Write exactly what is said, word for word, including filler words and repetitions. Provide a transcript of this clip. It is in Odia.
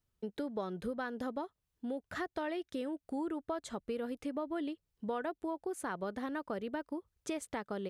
କିନ୍ତୁ ବନ୍ଧୁବାନ୍ଧବ ମୁଖା ତଳେ କେଉଁ କୁରୂପ ଛପି ରହିଥିବ ବୋଲି ବଡ଼ ପୁଅକୁ ସାବଧାନ କରିବାକୁ ଚେଷ୍ଟା କଲେ।